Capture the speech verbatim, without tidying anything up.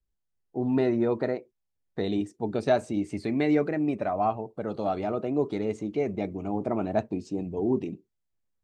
Un mediocre feliz. Porque, o sea, si, si soy mediocre en mi trabajo, pero todavía lo tengo, quiere decir que de alguna u otra manera estoy siendo útil.